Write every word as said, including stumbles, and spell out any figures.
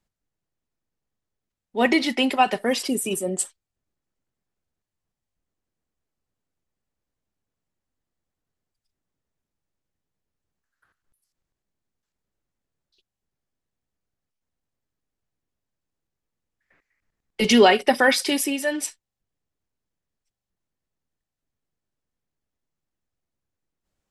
What did you think about the first two seasons? Did you like the first two seasons?